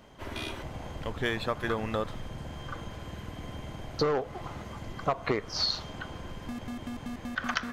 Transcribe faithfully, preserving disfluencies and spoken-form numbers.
Okay, ich hab wieder hundert. So, ab geht's.